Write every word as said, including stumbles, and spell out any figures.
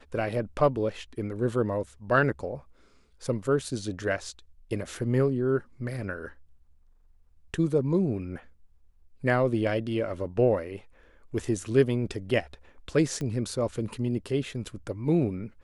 that I had published in the Rivermouth Barnacle some verses addressed in a familiar manner. To the moon. Now the idea of a boy, with his living to get, placing himself in communications with the moon,